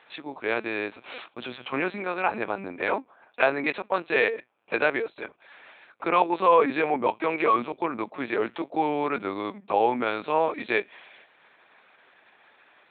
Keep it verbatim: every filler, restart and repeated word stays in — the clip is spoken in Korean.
치고 그래야 돼서 어, 저 전혀 생각을 안 해봤는데요? 라는 게 첫 번째 대답이었어요. 그러고서 이제 뭐 몇 경기 연속골을 넣고 이제 열두 골을 넣으면서 이제